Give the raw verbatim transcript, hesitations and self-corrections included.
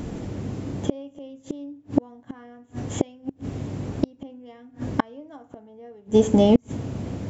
Tay Kay Chin, Wong Kan Seng, Ee Peng Liang. Are you not familiar with these names?